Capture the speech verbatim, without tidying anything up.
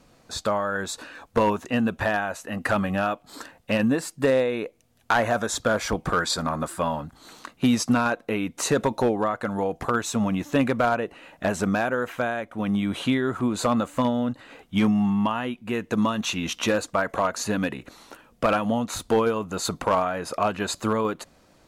stars, both in the past and coming up. And this day, I have a special person on the phone. He's not a typical rock and roll person when you think about it. As a matter of fact, when you hear who's on the phone, you might get the munchies just by proximity. But I won't spoil the surprise. I'll just throw it